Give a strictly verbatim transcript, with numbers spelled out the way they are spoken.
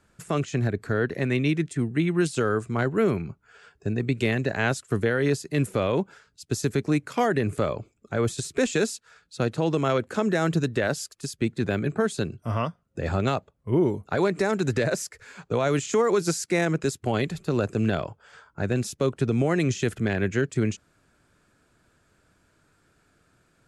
function had occurred and they needed to re-reserve my room. Then they began to ask for various info, specifically card info. I was suspicious, so I told them I would come down to the desk to speak to them in person. Uh-huh. They hung up. Ooh. I went down to the desk, though I was sure it was a scam at this point, to let them know. I then spoke to the morning shift manager to ensure